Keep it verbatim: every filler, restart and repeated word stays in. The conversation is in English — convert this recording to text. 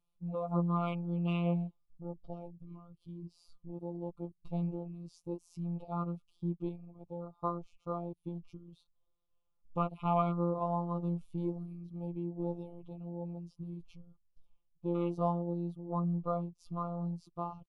"Never mind, Renee," replied the Marquise, with a look of tenderness that seemed out of keeping with her harsh, dry features. "But however all other feelings may be withered in a woman's nature, there is always one bright smiling spot